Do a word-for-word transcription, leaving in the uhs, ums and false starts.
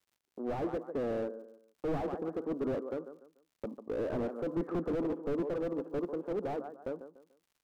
وعايزك هو عايزك ان انت ترد دلوقتي، فاهم؟ طب انا اتصل بيك وانت برضه مش فاضي، فانا برضه مش فاضي، فمش هرد عادي، فاهم؟